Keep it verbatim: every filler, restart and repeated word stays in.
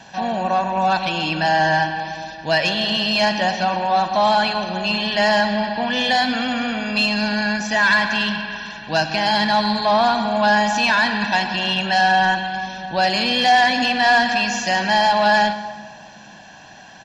غفورا رحيما وإن يتفرقا يغن الله كلا من سعته وكان الله واسعا حكيما ولله ما في السماوات